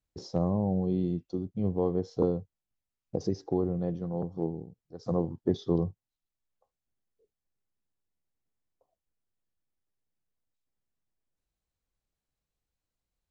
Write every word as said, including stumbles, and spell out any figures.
pressão e tudo que envolve essa, essa escolha, né, de um novo, dessa nova pessoa.